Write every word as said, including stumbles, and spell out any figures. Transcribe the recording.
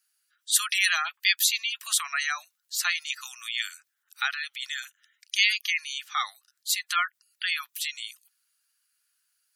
सुधीरआ पेप्सीनि फोसावनायाव शाइनीखौ नुयो आरो बिनो के केनि फाव सिद्धार्थ तैयबजीनि